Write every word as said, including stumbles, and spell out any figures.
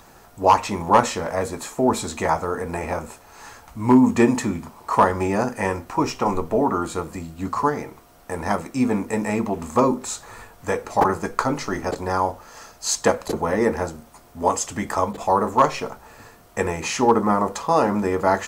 watching Russia as its forces gather, and they have moved into Crimea and pushed on the borders of the Ukraine, and have even enabled votes that part of the country has now stepped away and has wants to become part of Russia. In a short amount of time, they have actually